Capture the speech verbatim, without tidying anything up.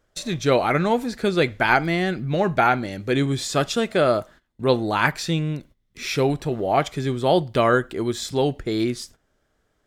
Just a joke. I don't know if it's because like Batman, more Batman, but it was such like a relaxing show to watch because it was all dark. It was slow paced.